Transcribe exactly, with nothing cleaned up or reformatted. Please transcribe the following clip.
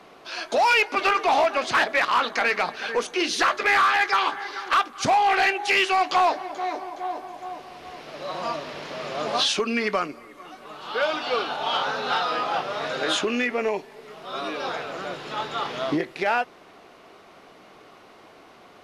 कोई बुजुर्ग हो जो साहिब हाल करेगा उसकी जद में आएगा। अब छोड़ इन चीजों को, सुन्नी बन, बिल्कुल सुन्नी बनो। ये क्या